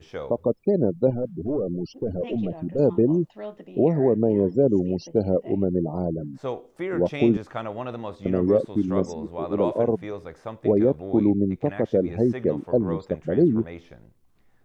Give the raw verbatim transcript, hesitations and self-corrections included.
فقد كان الذهب هو مشتهى أمة بابل، وهو ما يزال مشتهى أمم العالم. وقلت أن يأتي المسيح إلى الأرض ويدخل منطقة الهيكل المستقبلي